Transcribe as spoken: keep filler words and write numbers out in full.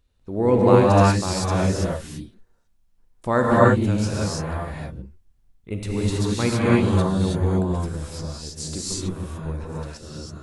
The world lies at our feet, far beneath us our heaven, into which its mighty arms no room for us, stupefy with us.